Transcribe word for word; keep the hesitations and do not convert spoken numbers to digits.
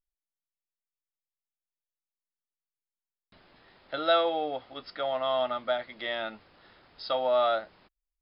Hello, what's going on? I'm back again. So uh